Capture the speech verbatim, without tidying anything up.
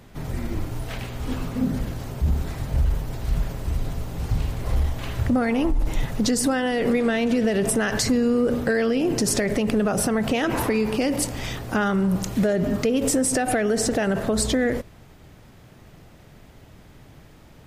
Good morning. I just want to remind you that it's not too early to start thinking about summer camp for you kids. Um, the dates and stuff are listed on a poster